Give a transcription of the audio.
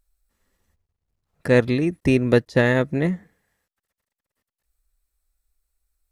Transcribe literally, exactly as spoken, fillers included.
कर ली तीन बच्चा है अपने।